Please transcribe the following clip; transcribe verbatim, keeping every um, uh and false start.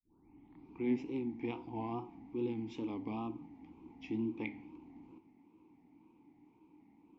Grace Em Piak Hoa, William Shalabab, Chin Peng.